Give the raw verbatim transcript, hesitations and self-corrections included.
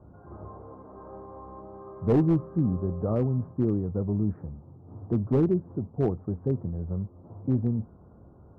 They will see that Darwin's theory of evolution, the greatest support for Satanism, is in